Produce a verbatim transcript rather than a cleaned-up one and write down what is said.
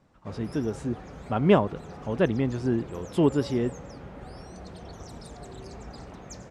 好，所以这个是蛮妙的。好，在里面就是有做这些